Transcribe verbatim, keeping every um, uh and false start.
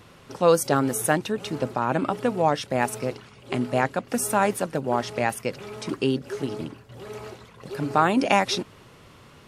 Close down the center to the bottom of the wash basket and back up the sides of the wash basket to aid cleaning. The combined action